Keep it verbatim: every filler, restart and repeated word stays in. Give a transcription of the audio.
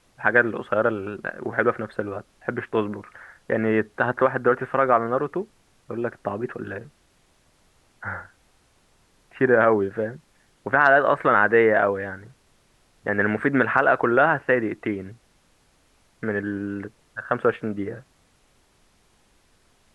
الحاجة القصيرة ال- وحلوة في نفس الوقت، متحبش تصبر. يعني هات واحد دلوقتي يتفرج على ناروتو يقول لك التعبيط ولا ايه. كتير قوي فاهم. وفي حلقات اصلا عادية قوي يعني. يعني المفيد من الحلقة كلها هتلاقي دقيقتين من ال خمسة وعشرين دقيقة.